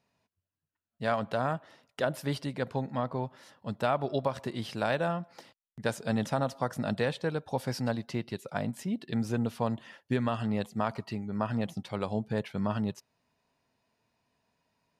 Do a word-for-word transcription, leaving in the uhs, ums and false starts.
Ja, und da, ganz wichtiger Punkt, Marco, und da beobachte ich leider, dass in den Zahnarztpraxen an der Stelle Professionalität jetzt einzieht, im Sinne von, wir machen jetzt Marketing, wir machen jetzt eine tolle Homepage, wir machen jetzt